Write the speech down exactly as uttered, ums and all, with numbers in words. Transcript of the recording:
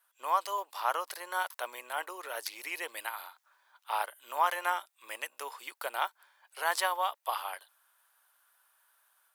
ᱱᱚᱣᱟ ᱫᱚ ᱵᱷᱟᱨᱚᱛ ᱨᱮᱱᱟᱜ ᱛᱟᱢᱤᱞᱱᱟᱲᱩ ᱨᱟᱡᱽᱜᱤᱨᱤ ᱨᱮ ᱢᱮᱱᱟᱜᱼᱟ ᱟᱨ ᱱᱚᱣᱟ ᱨᱮᱱᱟᱜ ᱢᱮᱱᱮᱫ ᱫᱚ ᱦᱩᱭᱩᱜ ᱠᱟᱱᱟ ᱨᱟᱡᱟᱣᱟᱜ ᱯᱟᱦᱟᱲ।